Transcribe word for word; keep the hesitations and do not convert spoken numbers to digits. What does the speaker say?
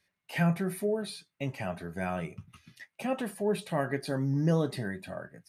Counterforce and countervalue. Counterforce targets are military targets.